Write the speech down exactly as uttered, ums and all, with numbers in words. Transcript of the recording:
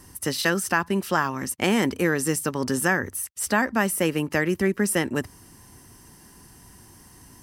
to show-stopping flowers and irresistible desserts. Start by saving thirty-three percent with